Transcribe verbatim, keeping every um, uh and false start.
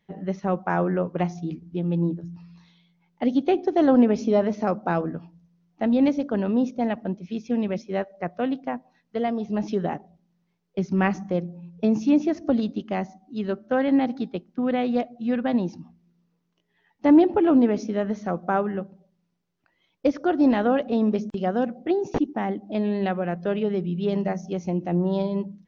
de Sao Paulo, Brasil. Bienvenidos. Arquitecto de la Universidad de Sao Paulo. También es economista en la Pontificia Universidad Católica de la misma ciudad. Es máster en Ciencias Políticas y doctor en Arquitectura y Urbanismo. También por la Universidad de Sao Paulo. Es coordinador e investigador principal en el Laboratorio de Viviendas y Asentamiento,